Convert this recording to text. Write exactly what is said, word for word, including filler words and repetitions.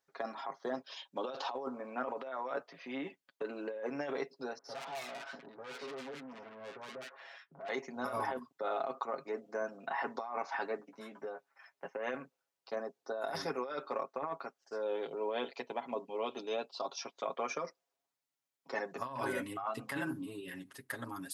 كان حرفيا الموضوع اتحول من ان انا بضيع وقت فيه ال- ان انا بقيت الصراحه اللي هو كده مدمن الموضوع ده. بقيت ان انا اه بحب اقرا جدا، احب اعرف حاجات جديده، انت فاهم. كانت آه، اخر ايوه روايه قراتها كانت آه، روايه الكاتب احمد مراد اللي هي تسعتاشر تسعتاشر. كانت اه بتتكلم يعني عن بتتكلم عن ايه؟ يعني بتتكلم عن